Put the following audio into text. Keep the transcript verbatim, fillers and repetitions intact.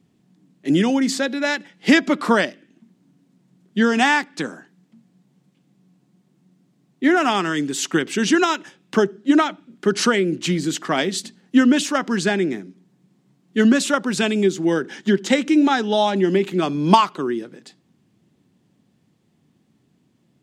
And you know what he said to that? Hypocrite. You're an actor. You're not honoring the scriptures. You're not, you're not portraying Jesus Christ. You're misrepresenting him. You're misrepresenting his word. You're taking my law and you're making a mockery of it.